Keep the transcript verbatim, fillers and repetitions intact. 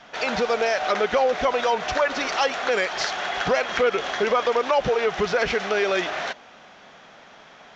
Into the net, and the goal coming on twenty-eight minutes. Brentford, who've had the monopoly of possession nearly,